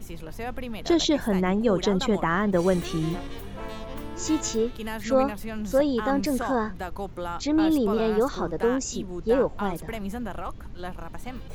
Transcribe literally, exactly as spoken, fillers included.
这是很难有正确答案的问题。西奇说，所以当政客啊，殖民里面有好的东西，也有坏的。